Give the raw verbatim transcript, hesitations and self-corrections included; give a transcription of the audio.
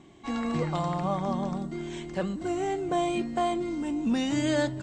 ดูออกทำเหมือนไม่เป็นเหมือนเมื่อ